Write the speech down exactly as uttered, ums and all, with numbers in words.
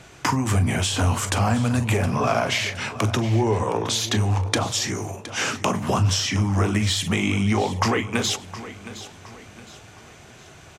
Proven yourself time and again, Lash, but the world still doubts you. But once you release me, your greatness